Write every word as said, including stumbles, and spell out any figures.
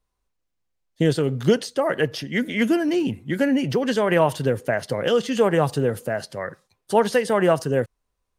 You know, so a good start that you're, you're going to need. You're going to need. Georgia's already off to their fast start. L S U's already off to their fast start. Florida State's already off to their